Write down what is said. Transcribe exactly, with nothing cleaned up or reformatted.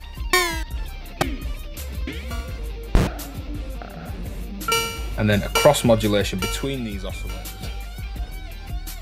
And then a cross modulation between these oscillators.